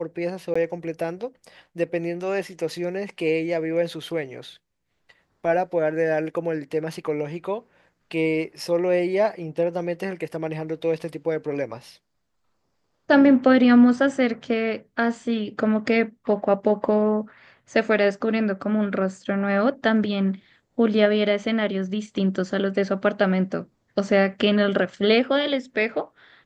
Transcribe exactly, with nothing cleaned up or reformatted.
por pieza se vaya completando, dependiendo de situaciones que ella viva en sus sueños, para poder darle como el tema psicológico que solo ella internamente es el que está manejando todo este tipo de problemas. También podríamos hacer que así como que poco a poco se fuera descubriendo como un rostro nuevo, también Julia viera escenarios distintos a los de su apartamento. O sea, que en el reflejo del espejo